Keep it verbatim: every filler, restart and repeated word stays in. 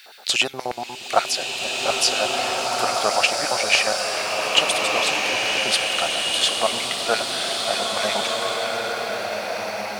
codzienną pracę, pracę, która, która właśnie wiąże się często z bardzo trudnymi spotkaniami, z osobami, które mają